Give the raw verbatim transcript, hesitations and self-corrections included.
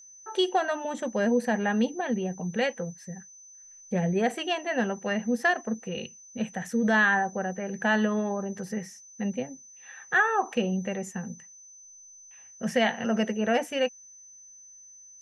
Aquí cuando mucho puedes usar la misma el día completo, o sea, ya al día siguiente no lo puedes usar porque está sudada, acuérdate del calor, entonces, ¿me entiendes? Ah, ok, interesante. O sea, lo que te quiero decir es